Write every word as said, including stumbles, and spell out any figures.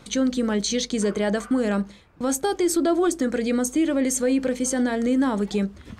Девчонки и мальчишки из отрядов мэра. Хвостатые с удовольствием продемонстрировали свои профессиональные навыки.